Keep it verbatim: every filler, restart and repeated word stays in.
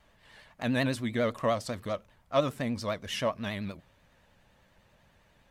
And then as we go across, I've got other things like the shot name that